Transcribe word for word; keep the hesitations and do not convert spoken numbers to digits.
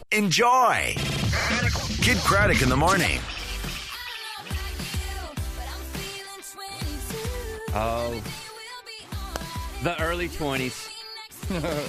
Enjoy. Kid Craddock in the morning. Oh, the early twenties.